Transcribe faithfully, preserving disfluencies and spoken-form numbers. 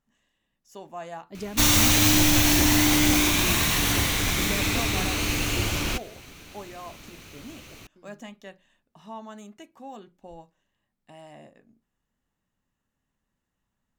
Szóval jag... Ja. Och jag tryckte ner. Mm. Och jag tänker, har man inte koll på... Eh,